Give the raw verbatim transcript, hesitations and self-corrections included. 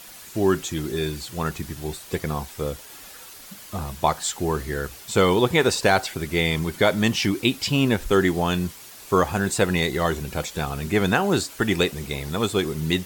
forward to is one or two people sticking off the uh, box score here. So looking at the stats for the game, we've got Minshew eighteen of thirty-one for one hundred seventy-eight yards and a touchdown. And given that was pretty late in the game, that was like mid